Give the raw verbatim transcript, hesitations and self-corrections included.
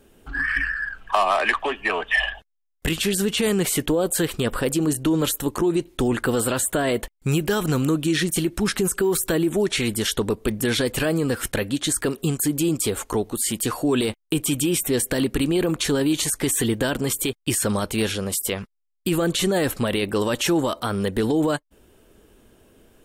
а, легко сделать. При чрезвычайных ситуациях необходимость донорства крови только возрастает. Недавно многие жители Пушкинского встали в очереди, чтобы поддержать раненых в трагическом инциденте в Крокус-Сити-Холле. Эти действия стали примером человеческой солидарности и самоотверженности. Иван Чинаев, Мария Головачева, Анна Белова.